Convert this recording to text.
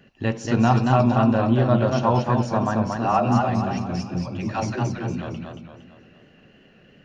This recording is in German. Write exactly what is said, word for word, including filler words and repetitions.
Letzte Nacht haben Randalierer das Schaufenster meines Ladens eingeschmissen und die Kasse geplündert.